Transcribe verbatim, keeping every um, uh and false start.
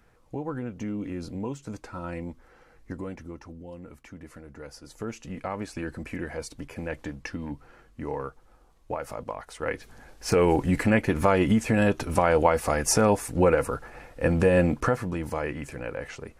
What we're going to do is most of the time you're going to go to one of two different addresses. First, you, obviously your computer has to be connected to your Wi-Fi box, right? So you connect it via Ethernet, via Wi-Fi itself, whatever, and then preferably via Ethernet actually.